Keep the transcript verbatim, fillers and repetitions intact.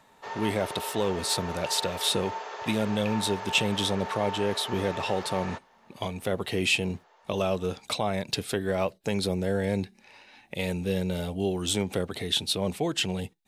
we have to flow with some of that stuff. So the unknowns of the changes on the projects, we had to halt on, on fabrication, allow the client to figure out things on their end, and then uh, we'll resume fabrication. So unfortunately,